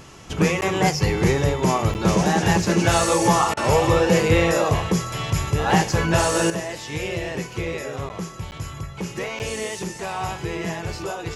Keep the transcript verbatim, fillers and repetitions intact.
Screen unless they really wanna know. And that's another one over the hill. That's another less year to kill. Danish and coffee and a sluggish